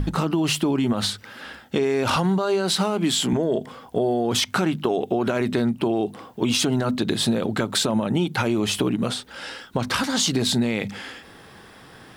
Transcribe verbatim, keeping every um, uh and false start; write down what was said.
稼働しております。えー、販売やサービスもしっかりと代理店と一緒になってですね、お客様に対応しております。まあ、ただしですね、